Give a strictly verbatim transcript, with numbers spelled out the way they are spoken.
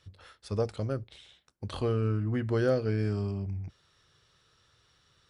Ça date quand même. Entre euh, Louis Boyard et, euh,